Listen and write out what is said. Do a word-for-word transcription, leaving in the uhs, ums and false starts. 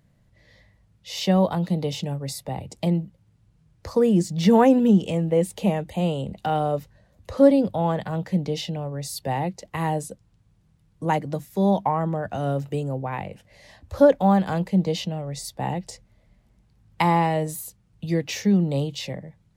Show unconditional respect. And please join me in this campaign of putting on unconditional respect as like the full armor of being a wife. Put on unconditional respect as your true nature.